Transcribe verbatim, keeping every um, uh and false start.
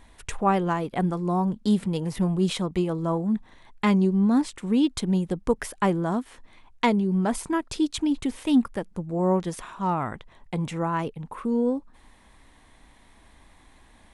twilight and the long evenings when we shall be alone, and you must read to me the books I love, and you must not teach me to think that the world is hard and dry and cruel.